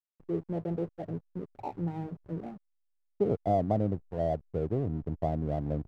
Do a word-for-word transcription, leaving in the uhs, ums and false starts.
is November seventeenth at nine a.m. Sure. Uh, my name is Brad Sager, and you can find me on LinkedIn